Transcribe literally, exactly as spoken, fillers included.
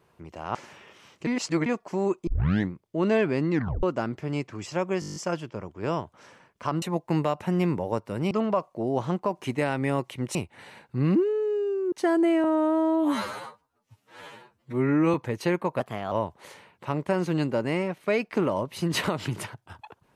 입니다. 일육구 오늘 웬일로 남편이 도시락을 싸주더라고요. 감치볶음밥 한 입 먹었더니 감동받고 한껏 기대하며 김치 음 짜네요. 물로 배채울 것 같아요. 방탄소년단의 Fake Love 신청합니다.